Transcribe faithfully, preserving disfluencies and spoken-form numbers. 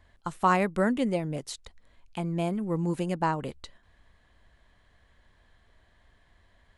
A fire burned in their midst, and men were moving about it.